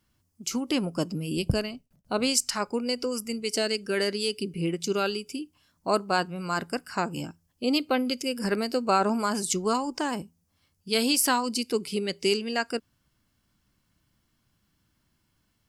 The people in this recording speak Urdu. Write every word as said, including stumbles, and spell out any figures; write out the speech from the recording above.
جھوٹے مقدمے یہ کریں۔ اویس ٹھاکر نے تو اس دن بیچارے گڑریے کی بھیڑ چرا لی تھی اور بعد میں مار کر کھا گیا۔ انہیں پنڈت کے گھر میں تو بارہ ماس جوا ہوتا ہے۔ یہی ساہو جی تو گھی میں تیل ملا کر